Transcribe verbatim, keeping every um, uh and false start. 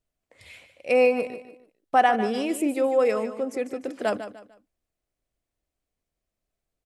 Eh, para mí, si yo voy a un concierto de trap,